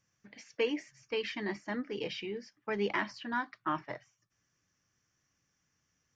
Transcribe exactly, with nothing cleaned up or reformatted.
Space Station assembly issues for the Astronaut Office.